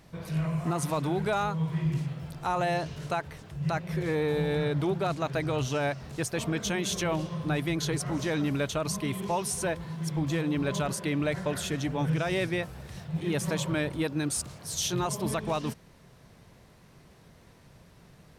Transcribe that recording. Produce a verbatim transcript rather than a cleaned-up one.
Nazwa długa, ale tak, tak yy, długa, dlatego że jesteśmy częścią największej spółdzielni mleczarskiej w Polsce, spółdzielni mleczarskiej Mlekpol z siedzibą w Grajewie i jesteśmy jednym z, z trzynastu zakładów.